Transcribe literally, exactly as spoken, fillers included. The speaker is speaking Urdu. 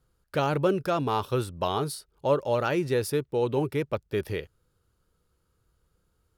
کاربن کا ماخذ بانس اور اوارئی جیسے پودوں کے پتے تھے۔